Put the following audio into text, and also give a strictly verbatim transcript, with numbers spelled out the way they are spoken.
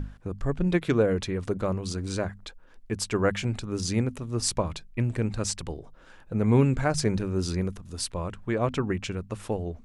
The perpendicularity of the gun was exact, its direction to the zenith of the spot incontestable, and the moon passing to the zenith of the spot, we ought to reach it at the full.